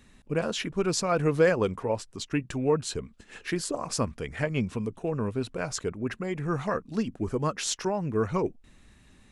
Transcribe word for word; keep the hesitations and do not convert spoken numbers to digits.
But as she put aside her veil and crossed the street towards him, she saw something hanging from the corner of his basket which made her heart leap with a much stronger hope.